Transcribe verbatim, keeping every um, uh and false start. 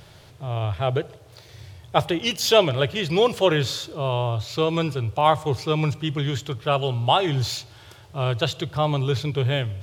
uh, habit. After each sermon, like he's known for his uh, sermons and powerful sermons, people used to travel miles uh, just to come and listen to him.